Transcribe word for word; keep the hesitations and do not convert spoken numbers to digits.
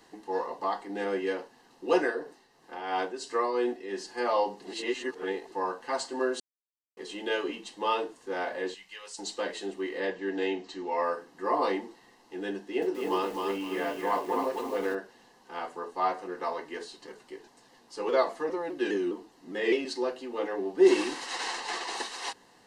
for a Bacchanalia winner. Uh, this drawing is held for our customers. As you know, each month, uh, as you give us inspections, we add your name to our drawing, and then at the end of the month, we uh, draw out one lucky winner uh, for a five hundred dollar gift certificate. So without further ado, May's lucky winner will be